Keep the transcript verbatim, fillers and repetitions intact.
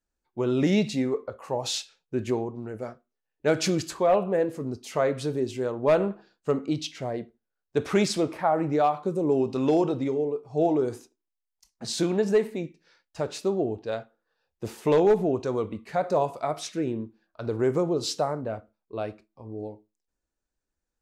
will lead you across the Jordan River. Now choose twelve men from the tribes of Israel, one from each tribe. The priests will carry the ark of the Lord, the Lord of the whole earth. As soon as their feet touch the water, the flow of water will be cut off upstream, and the river will stand up like a wall.